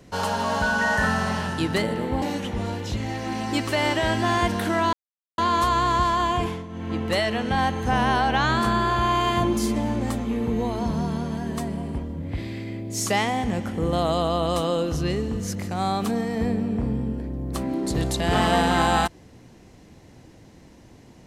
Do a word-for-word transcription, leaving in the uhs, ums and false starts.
You better watch, you better not cry, you better not pout, I'm telling you why. Santa Claus is coming to town.